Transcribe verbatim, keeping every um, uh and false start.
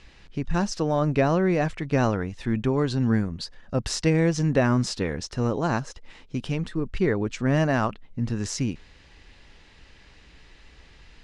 He passed along gallery after gallery, through doors and rooms, upstairs and downstairs, till at last he came to a pier which ran out into the sea.